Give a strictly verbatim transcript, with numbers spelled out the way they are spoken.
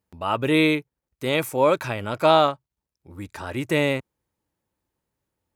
बाब रे, तें फळ खायनाका. विखारी तें.